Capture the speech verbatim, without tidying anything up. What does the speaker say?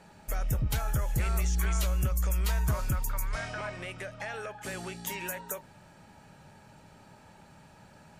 About the bando in these streets on the commando. My nigga Elo play with key like a